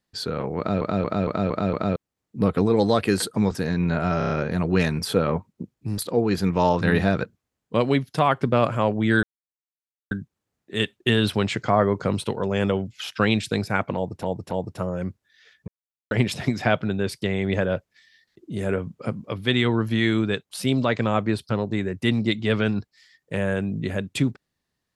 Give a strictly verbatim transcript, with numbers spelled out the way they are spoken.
So, oh, oh, oh, oh, oh, oh. Look, a little luck is almost in uh, in a win. So it's always involved. There you have it. Well, we've talked about how weird it is when Chicago comes to Orlando. Strange things happen all the time, all the, all the time. Strange things happen in this game. You had a you had a, a, a video review that seemed like an obvious penalty that didn't get given, and you had two